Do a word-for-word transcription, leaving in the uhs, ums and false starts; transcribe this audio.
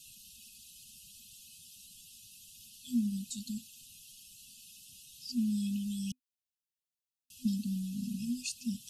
もう一度その絵のない窓に目をしていた。